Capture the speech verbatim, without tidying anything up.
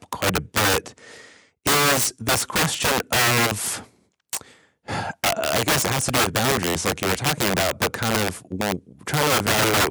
quite a bit is this question of, uh, I guess it has to do with boundaries, like you were talking about, but kind of trying to evaluate